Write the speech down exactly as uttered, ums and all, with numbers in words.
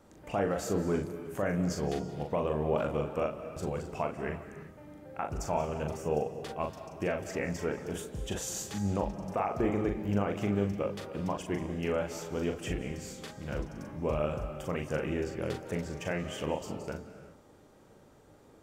play wrestle with friends or my brother or whatever, but it was always a pipe dream. At the time, I never thought I'd be able to get into it. It was just not that big in the United Kingdom, but much bigger in the U S, where the opportunities, you know, were twenty, thirty years ago. Things have changed a lot since then.